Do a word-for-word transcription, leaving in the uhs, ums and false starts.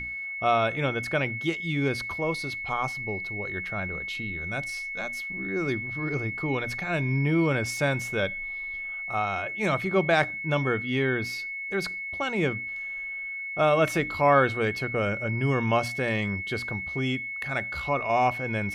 uh, you know, that's going to get you as close as possible to what you're trying to achieve. And that's, that's really, really cool. And it's kind of new in a sense that, uh, you know, if you go back a number of years, there's plenty of, uh, let's say cars where they took a, a newer Mustang, just complete kind of cut off and then